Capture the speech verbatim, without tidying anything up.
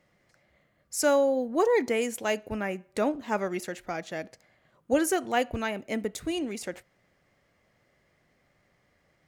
So, what are days like when I don't have a research project? What is it like when I am in between research?